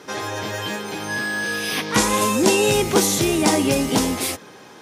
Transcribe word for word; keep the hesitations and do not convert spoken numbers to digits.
爱你不需要原因。